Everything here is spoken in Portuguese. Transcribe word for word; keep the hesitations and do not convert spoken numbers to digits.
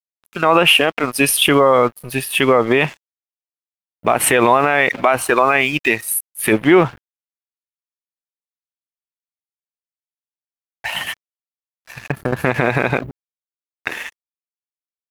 Final da Champions, não sei se chegou a, não sei se chegou a ver. Barcelona, Barcelona e Inter, você viu?